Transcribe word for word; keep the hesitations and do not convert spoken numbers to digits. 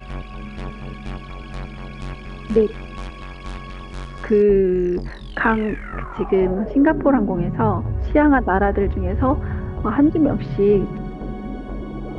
네. 그 강 지금 싱가포르 항공에서 취향한 나라들 중에서 어 한두 명씩